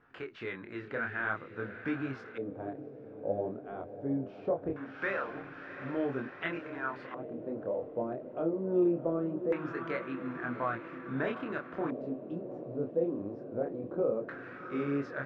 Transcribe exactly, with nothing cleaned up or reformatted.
kitchen is going to have the biggest impact on our food shopping bill, more than anything else I can think of, by only buying things that get eaten and by making a point to eat the things that you cook, is a